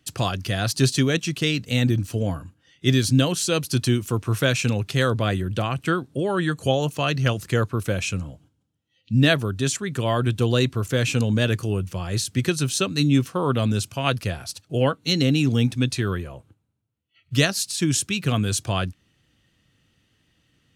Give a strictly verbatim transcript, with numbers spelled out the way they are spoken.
podcast is to educate and inform. It is no substitute for professional care by your doctor or your qualified healthcare professional. Never disregard or delay professional medical advice because of something you've heard on this podcast or in any linked material. Guests who speak on this podcast